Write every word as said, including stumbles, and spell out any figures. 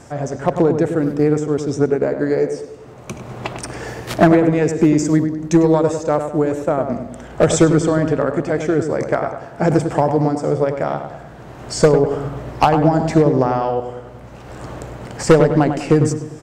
It has a couple of different data sources that it aggregates. And we have an E S B, so we do a lot of stuff with um, our service-oriented architecture. Is like, uh, I had this problem once, I was like, uh, so I want to allow, say like my kids